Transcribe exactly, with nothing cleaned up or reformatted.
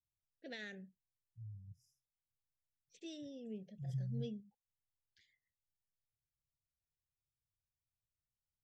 cái bàn. Thì mình thật là thông minh.